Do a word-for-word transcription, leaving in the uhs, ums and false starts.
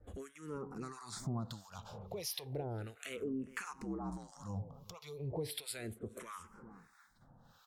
ognuno ha la loro sfumatura. Questo brano è un capolavoro proprio in questo senso qua.